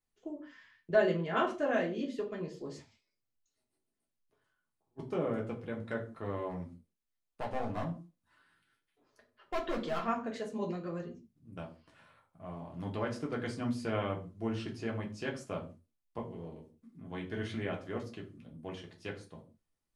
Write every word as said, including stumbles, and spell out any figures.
дали мне автора, и все понеслось. Круто, это прям как э, по волнам. Потоки, ага, как сейчас модно говорить. Да. А, ну, давайте тогда коснемся больше темы текста. Вы перешли от верстки больше к тексту.